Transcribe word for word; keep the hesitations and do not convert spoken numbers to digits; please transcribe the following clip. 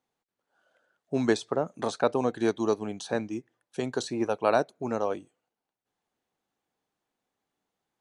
Un vespre, rescata una criatura d'un incendi, fent que sigui declarat un heroi.